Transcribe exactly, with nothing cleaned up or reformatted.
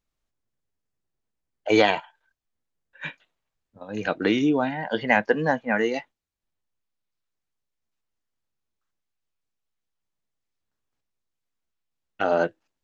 Ây da, rồi hợp lý quá. Ừ, khi nào tính ờ, khi nào đi á? Ờ,